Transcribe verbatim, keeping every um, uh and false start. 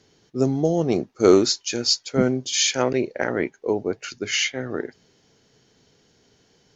The Morning Post just turned Shelly Eric over to the sheriff.